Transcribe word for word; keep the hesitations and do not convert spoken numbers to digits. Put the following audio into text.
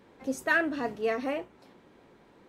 पाकिस्तान भाग गया है।